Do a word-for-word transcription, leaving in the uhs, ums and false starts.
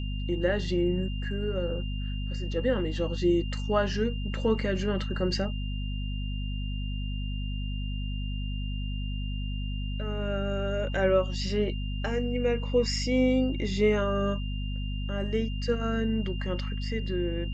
Et là, j'ai eu que... euh, Enfin, c'est déjà bien, mais genre, j'ai trois jeux, ou trois ou quatre jeux, un truc comme ça. Euh, alors, j'ai Animal Crossing, j'ai un, un Layton, donc un truc, tu sais, de,